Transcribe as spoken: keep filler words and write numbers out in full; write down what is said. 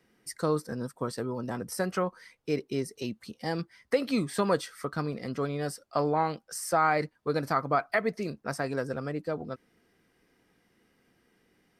East Coast, and of course everyone down at the Central, it is eight p.m. Thank you so much for coming and joining us. Alongside, we're going to talk about everything Las Águilas del América. We're going to